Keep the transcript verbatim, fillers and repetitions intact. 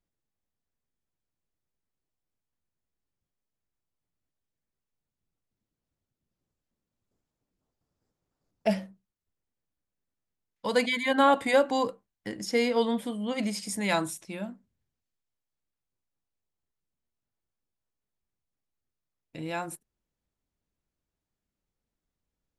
Eh, O da geliyor ne yapıyor? Bu e, şeyi olumsuzluğu ilişkisine yansıtıyor. E, yans